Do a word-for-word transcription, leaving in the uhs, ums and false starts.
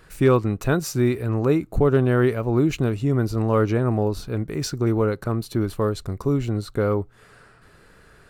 field intensity, and late quaternary evolution of humans and large animals, and basically what it comes to as far as conclusions go.